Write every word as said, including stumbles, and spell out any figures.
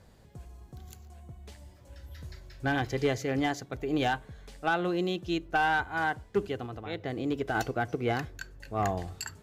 Nah, jadi hasilnya seperti ini ya. Lalu ini kita aduk ya teman-teman. Oke, dan ini kita aduk-aduk ya. Wow,